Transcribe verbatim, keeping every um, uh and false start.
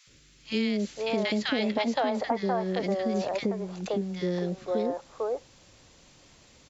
Yes, yes, I saw it. I saw. I saw. I saw the. I saw the. I saw the. The food.